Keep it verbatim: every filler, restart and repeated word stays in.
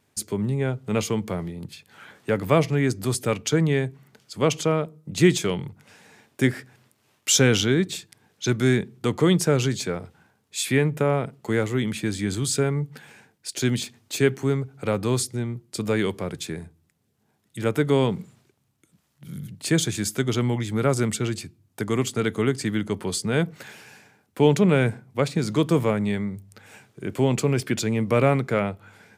wspomnienia na naszą pamięć. Jak ważne jest dostarczenie, zwłaszcza dzieciom, tych przeżyć, żeby do końca życia święta kojarzyły im się z Jezusem, z czymś ciepłym, radosnym, co daje oparcie. I dlatego cieszę się z tego, że mogliśmy razem przeżyć tegoroczne rekolekcje wielkopostne, połączone właśnie z gotowaniem, połączone z pieczeniem baranka,